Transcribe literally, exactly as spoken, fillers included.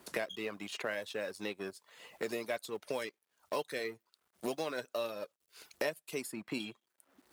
goddamn these trash ass niggas, and then got to a point, okay, we're going to uh, F K C P,